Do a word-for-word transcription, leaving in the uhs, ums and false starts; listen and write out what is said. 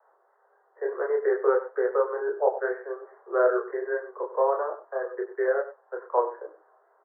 His many papers, paper mill operations were located in Kaukauna and De Pere, Wisconsin.